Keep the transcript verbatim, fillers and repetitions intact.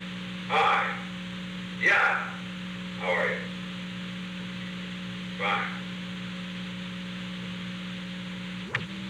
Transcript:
Hi. Yeah. How are you? Fine.